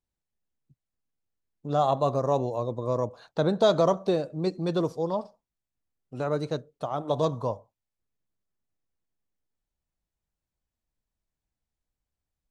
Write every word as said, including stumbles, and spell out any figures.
لا، ابقى اجربه ابقى اجربه. طب انت جربت ميدل اوف اونر؟ اللعبه دي كانت عامله ضجه.